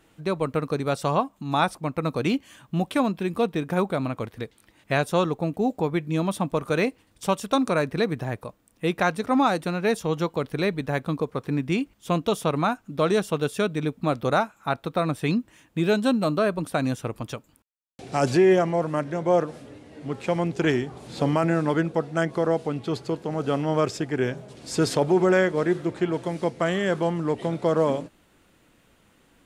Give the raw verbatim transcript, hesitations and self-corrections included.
खाद्य बंटन करने सह मास्क बंटन करी मुख्यमंत्री दीर्घायु कामना करथिले। एहासह लोकंकु कोविड नियम संपर्क में सचेतन कराइथिले विधायक। ଏହି କାର୍ଯ୍ୟକ୍ରମ ଆୟୋଜନରେ ସହଯୋଗ କରିଥିଲେ ବିଧାୟକଙ୍କ ପ୍ରତିନିଧି ସନ୍ତୋଷ ଶର୍ମା, ଦଳୀୟ ସଦସ୍ୟ ଦିଲ୍ଲୀପ କୁମାର ଦୋରା, ଆର୍ତ୍ତତାରଣ ସିଂ, ନିରଞ୍ଜନ ନନ୍ଦ ଏବଂ ସ୍ଥାନୀୟ ସରପଞ୍ଚ। ଆଜି ଆମର ମାନ୍ୟବର ମୁଖ୍ୟମନ୍ତ୍ରୀ ସମ୍ମାନୀୟ ନବୀନ ପଟ୍ଟନାୟକଙ୍କର ପଞ୍ଚସ୍ତରୀତମ ଜନ୍ମବାର୍ଷିକୀରେ ସେ ସବୁବେଳେ ଗରିବ ଦୁଃଖୀ ଲୋକଙ୍କ ପାଇଁ ଏବଂ ଲୋକଙ୍କର